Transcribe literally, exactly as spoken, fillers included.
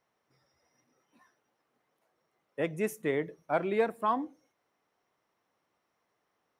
existed earlier from